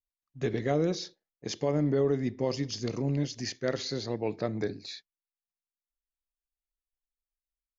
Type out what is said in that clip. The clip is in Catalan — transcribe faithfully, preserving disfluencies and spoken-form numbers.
De vegades es poden veure dipòsits de runes disperses al voltant d'ells.